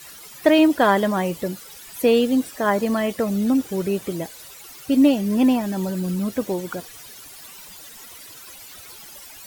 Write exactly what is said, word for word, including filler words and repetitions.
ഇത്രയും കാലമായിട്ടും സേവിങ്സ് കാര്യമായിട്ടൊന്നും കൂടിയിട്ടില്ല. പിന്നെ എങ്ങനെയാണ് നമ്മൾ മുന്നോട്ട് പോവുക?